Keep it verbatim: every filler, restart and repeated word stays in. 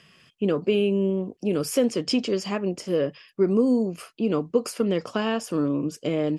you know, being, you know, censored, teachers having to remove, you know, books from their classrooms and